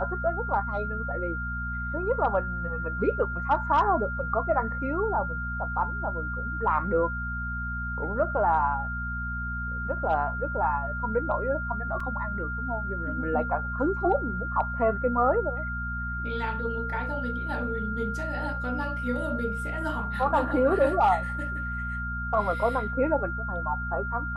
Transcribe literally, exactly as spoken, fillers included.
sở thích đó rất là hay luôn, tại vì thứ nhất là mình mình biết được, mình khám phá ra được mình có cái năng khiếu là mình tầm bánh là mình cũng làm được, cũng rất là rất là rất là không đến nỗi không đến nỗi không ăn được, đúng không? Nhưng mà mình lại càng hứng thú, mình muốn học thêm cái mới nữa. Mình làm được một cái xong mình nghĩ là mình mình chắc chắn là có năng khiếu rồi, mình sẽ giỏi. Có năng khiếu đúng rồi. Xong rồi có năng khiếu là mình sẽ mày mò phải khám phá